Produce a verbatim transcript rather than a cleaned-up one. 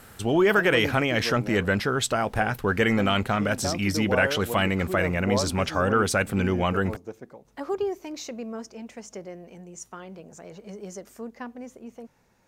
Will we ever get a Honey, I Shrunk the Adventurer style path where getting the non-combats is easy, but actually finding and fighting enemies is much harder, aside from the new wandering? Who do you think should be most interested in, in these findings? Is, is it food companies that you think?